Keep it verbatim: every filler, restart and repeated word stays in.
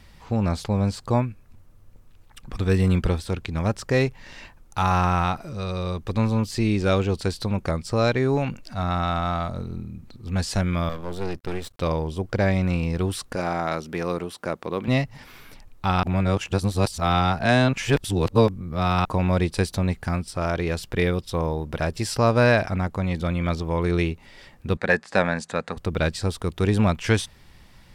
Fú na Slovensko pod vedením profesorky Novackej a e, potom som si založil cestovnú kanceláriu a sme sem vozili turistov z Ukrajiny, Ruska, z Bieloruska a podobne. A komory cestovných kancelárií a sprievodcov v Bratislave a nakoniec oni ma zvolili do predstavenstva tohto bratislavského turizmu. A čo je